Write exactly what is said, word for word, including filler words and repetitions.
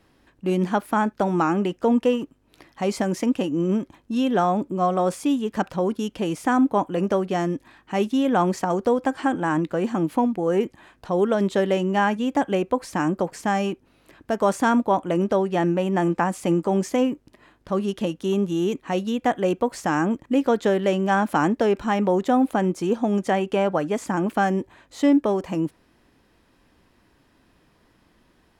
聯合發動猛烈攻擊。喺上星期五，伊朗、俄羅斯以及土耳其三國領導人喺伊朗首都德黑蘭舉行峰會，討論敘利亞伊德利卜省局勢。不過三國領導人未能達成共識。土耳其建議喺伊德利卜省呢個敘利亞反對派武裝分子控制嘅唯一省份宣布停